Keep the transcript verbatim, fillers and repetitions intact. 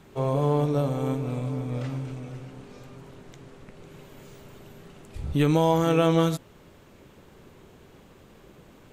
یه ماه رمضان